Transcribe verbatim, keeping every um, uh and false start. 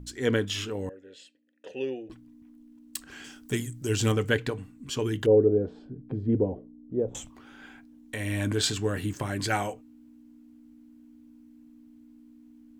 image or this clue. They, there's another victim, so they go to this gazebo. Yes. And this is where he finds out